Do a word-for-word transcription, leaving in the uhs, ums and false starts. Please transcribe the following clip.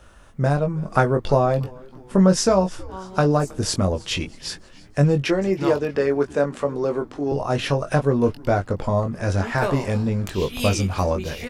"Madam," I replied, "for myself, I like the smell of cheese, and the journey the other day with them from Liverpool I shall ever look back upon as a happy ending to a pleasant holiday."